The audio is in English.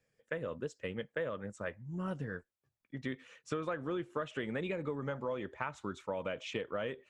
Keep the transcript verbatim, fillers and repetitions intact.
failed. This payment failed. And it's like, mother, dude. So it was like really frustrating. And then you got to go remember all your passwords for all that shit, right?